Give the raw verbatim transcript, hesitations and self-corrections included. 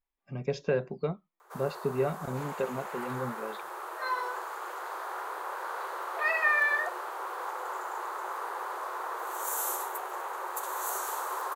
En aquesta època va estudiar en un internat de llengua anglesa.